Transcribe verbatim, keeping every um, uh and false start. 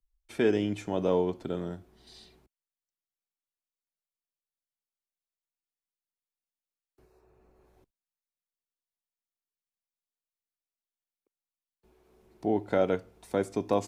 diferente uma da outra, né? Pô, cara, faz total